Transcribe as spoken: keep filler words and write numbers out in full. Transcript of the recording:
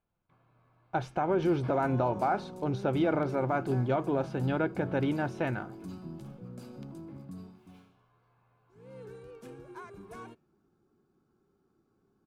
Estava just davant del vas on s'havia reservat un lloc la senyora Caterina Sena.